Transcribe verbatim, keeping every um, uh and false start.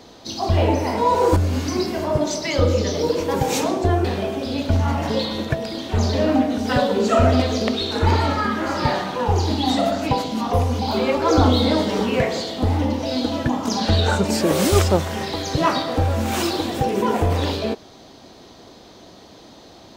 Oké, okay, kijk. Ik heb al een speeltje erin. Je staat de hond aan. Je kan dan heel beheerst. Dat is heel zo. Ja.